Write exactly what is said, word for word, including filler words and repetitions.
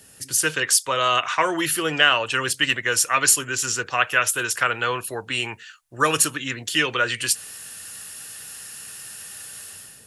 specifics, but uh, how are we feeling now, generally speaking? Because obviously this is a podcast that is kind of known for being relatively even keel, but as you just